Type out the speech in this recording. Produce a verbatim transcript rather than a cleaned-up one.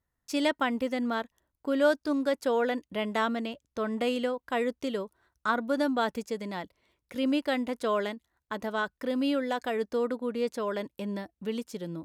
ചില പണ്ഡിതന്മാർ കുലോത്തുംഗ ചോളൻ രണ്ടാമനെ തൊണ്ടയിലോ കഴുത്തിലോ അർബുദം ബാധിച്ചതിനാൽ കൃമികണ്ഠ ചോളൻ അഥവാ കൃമിയുള്ള കഴുത്തോടുകൂടിയ ചോളൻ എന്ന് വിളിച്ചിരുന്നു.